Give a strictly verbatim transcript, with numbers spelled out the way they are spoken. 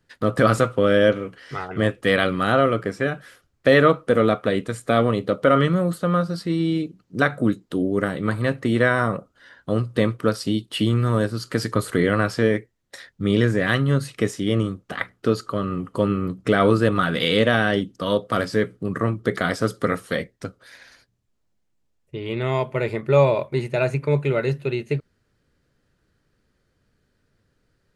no te vas a poder Ah, no. meter al mar o lo que sea, pero, pero la playita está bonita. Pero a mí me gusta más así la cultura. Imagínate ir a, a un templo así chino, de esos que se construyeron hace miles de años y que siguen intactos con, con clavos de madera y todo, parece un rompecabezas perfecto. Sí, no, por ejemplo, visitar así como que lugares turísticos